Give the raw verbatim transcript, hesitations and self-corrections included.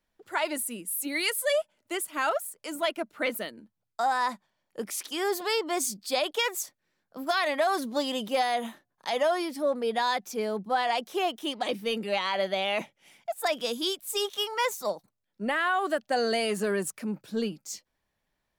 Privacy, seriously? This house is like a prison. Uh, excuse me, Miss Jenkins? I've got a nosebleed again. I know you told me not to, but I can't keep my finger out of there. It's like a heat-seeking missile. Now that the laser is complete,